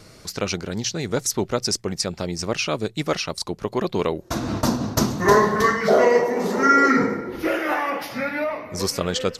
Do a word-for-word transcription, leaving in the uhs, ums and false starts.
Straży Granicznej we współpracy z policjantami z Warszawy i warszawską prokuraturą. Z ustaleń śledczych